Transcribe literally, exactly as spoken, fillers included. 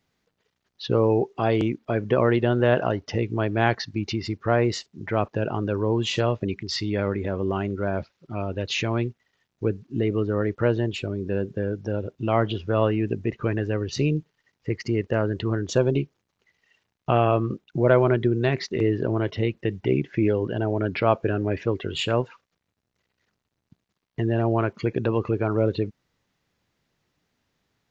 So I, I've already done that. I take my max B T C price, drop that on the rows shelf, and you can see I already have a line graph uh, that's showing with labels already present, showing the, the, the largest value that Bitcoin has ever seen, sixty-eight thousand two hundred seventy. Um, what I want to do next is I want to take the date field and I want to drop it on my filters shelf. And then I want to click, double click on relative